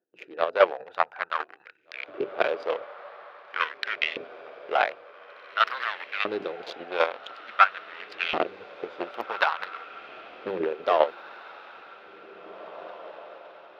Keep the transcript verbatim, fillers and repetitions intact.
然后在网络上看到我们品牌的时候，就特别来。那通常我们要那种骑着就是一般的车，就是速克达那种，那种人道。